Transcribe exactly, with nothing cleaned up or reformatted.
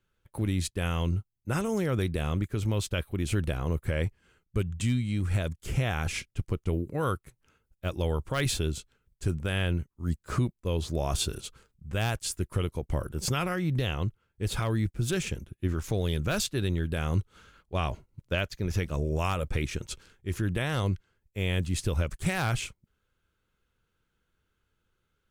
Equities down. Not only are they down because most equities are down, okay, but do you have cash to put to work at lower prices to then recoup those losses? That's the critical part. It's not are you down, it's how are you positioned. If you're fully invested and you're down, wow, that's going to take a lot of patience. If you're down and you still have cash,